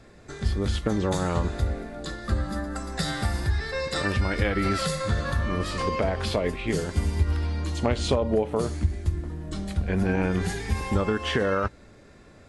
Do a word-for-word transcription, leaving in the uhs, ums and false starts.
So this spins around. There's my eddies. And this is the back side here. It's my subwoofer. And then another chair.